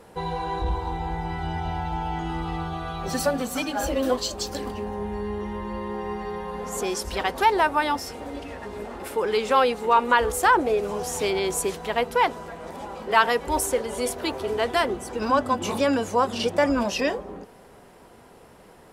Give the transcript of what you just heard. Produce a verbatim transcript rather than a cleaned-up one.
Ce sont des élixirs énergétiques. C'est spirituel la voyance. Il faut, les gens ils voient mal ça, mais c'est spirituel. La réponse, c'est les esprits qui la donnent. Parce que moi, quand tu viens me voir, j'étale mon jeu.